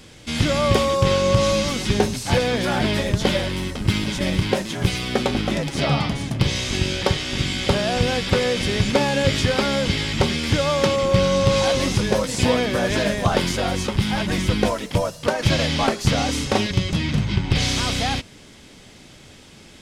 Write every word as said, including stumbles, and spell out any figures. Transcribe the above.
Goes insane. Right there, change pictures, get tossed. And that crazy manager goes At least the forty-fourth president likes us. At least the forty-fourth president likes us.